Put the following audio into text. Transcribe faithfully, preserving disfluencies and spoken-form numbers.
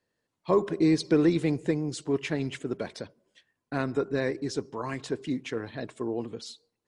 Hope is believing things will change for the better and that there is a brighter future ahead for all of us.